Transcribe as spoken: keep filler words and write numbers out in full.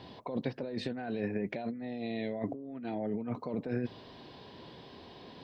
cortes tradicionales de carne vacuna o algunos cortes de